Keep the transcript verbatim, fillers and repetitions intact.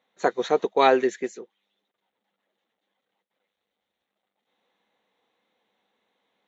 Zak osatuko aldizkizu.